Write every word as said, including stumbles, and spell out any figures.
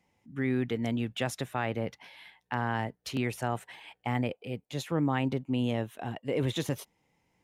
rude, and then you justified it uh, to yourself. And it, it just reminded me of, uh, it was just a